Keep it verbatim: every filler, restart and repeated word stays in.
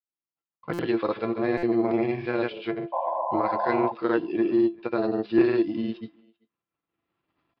twageze afata imwe yacu makani twagitangiye iyi